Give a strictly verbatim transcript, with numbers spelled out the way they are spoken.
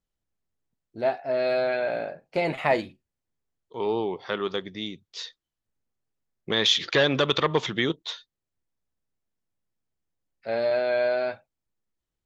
لا. آه كائن حي. اوه حلو، ده جديد. ماشي، الكائن ده بيتربى في البيوت؟ آه